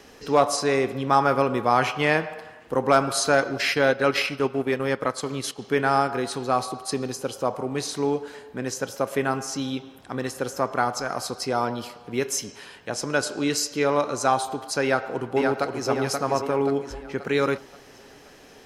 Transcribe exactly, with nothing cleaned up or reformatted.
Situaci vnímáme velmi vážně. Problému se už delší dobu věnuje pracovní skupina, kde jsou zástupci Ministerstva průmyslu, Ministerstva financí a Ministerstva práce a sociálních věcí. Já jsem dnes ujistil zástupce jak odboru, tak i zaměstnavatelů, že priorita